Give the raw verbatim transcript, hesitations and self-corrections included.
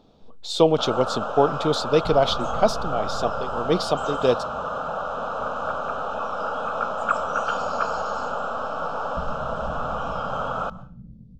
so much of what's important to us, so they could actually customize something or make something that's